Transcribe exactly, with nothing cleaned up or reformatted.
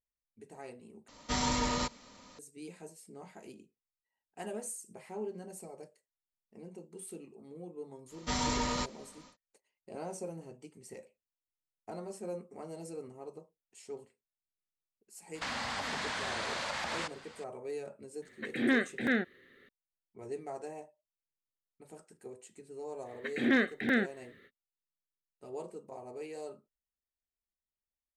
بتعاني وحاسس بيه، حاسس ان هو حقيقي. انا بس بحاول ان انا اساعدك ان انت تبص للامور بمنظور مختلف، فاهم قصدي؟ يعني انا مثلا هديك مثال. انا مثلا وانا نازل النهارده الشغل، صحيت ركبت العربيه. اول ما ركبت العربيه نزلت لقيت الكاوتش جنبي، وبعدين بعدها نفخت الكاوتش، جيت ادور على العربيه لقيت البطاريه نايمه. دورت بعربيه